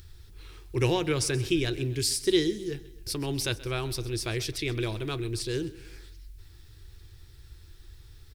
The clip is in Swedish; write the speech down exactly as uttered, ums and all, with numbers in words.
Och då har du alltså en hel industri som omsätter, vad omsätter i Sverige? tjugotre miljarder, möbelindustrin.